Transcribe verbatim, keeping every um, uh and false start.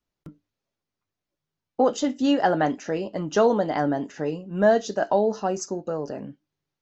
Orchard View Elementary and Jolman Elementary merged at the old high school building.